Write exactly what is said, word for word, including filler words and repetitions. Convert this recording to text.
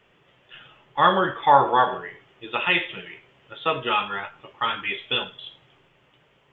Armored Car Robbery is a heist movie, a subgenre of crime-based films.